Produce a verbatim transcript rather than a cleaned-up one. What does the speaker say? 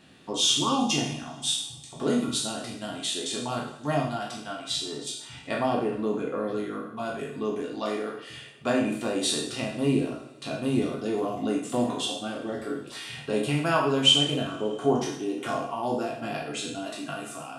Well, slow jams, I believe it was nineteen ninety-six, it might around nineteen ninety-six, it might have been a little bit earlier, it might have been a little bit later. Babyface and Tamia, Tamia, they were on lead vocals on that record. They came out with their second album, Portrait did, called All That Matters in nineteen ninety-five.